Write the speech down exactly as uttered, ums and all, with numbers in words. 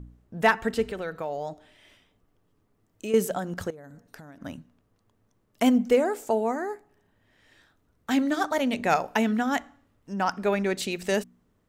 that particular goal is unclear currently. And therefore, I'm not letting it go. I am not not going to achieve this.